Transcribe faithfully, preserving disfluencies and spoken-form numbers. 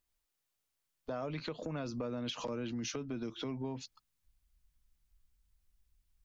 در حالی که خون از بدنش خارج میشد به دکتر گفت